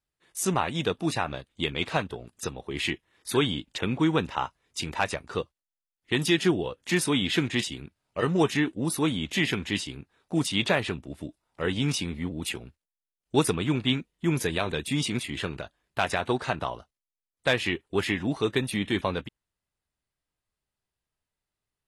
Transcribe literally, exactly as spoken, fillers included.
司马懿的部下们也没看懂怎么回事，所以陈规问他，请他讲课。人皆知我之所以胜之行，而莫知吾所以制胜之行，故其战胜不复，而应行于无穷。我怎么用兵，用怎样的军形取胜的，大家都看到了。但是我是如何根据对方的